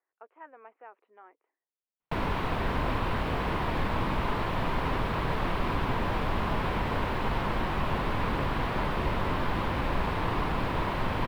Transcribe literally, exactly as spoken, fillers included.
I'll tell them myself tonight.